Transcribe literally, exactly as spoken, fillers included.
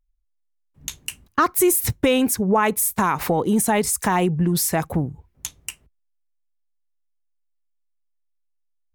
Artist paints white star for inside sky blue circle.